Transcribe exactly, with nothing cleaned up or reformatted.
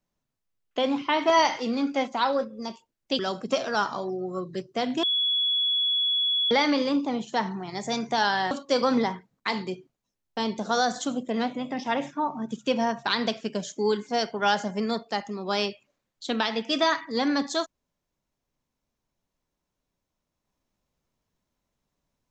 تاني حاجة ان انت تتعود انك لو بتقرا او بتترجم الكلام اللي انت مش فاهمه. يعني مثلا انت شفت جملة عدت، فانت خلاص تشوف الكلمات اللي انت مش عارفها وهتكتبها في عندك في كشكول، في كراسة، في النوت بتاعت الموبايل، عشان بعد كده لما تشوف